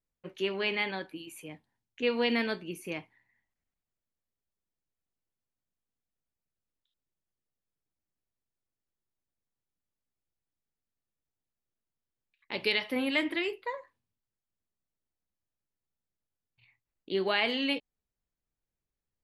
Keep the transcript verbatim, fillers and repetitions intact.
Qué buena noticia, qué buena noticia. ¿A qué horas tenéis la entrevista? Igual